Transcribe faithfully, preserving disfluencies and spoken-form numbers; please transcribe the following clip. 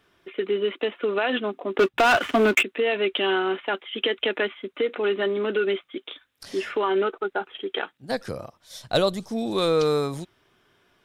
C'est des espèces sauvages, donc on ne peut pas s'en occuper avec un certificat de capacité pour les animaux domestiques. Il faut un autre certificat. D'accord. Alors du coup, euh, vous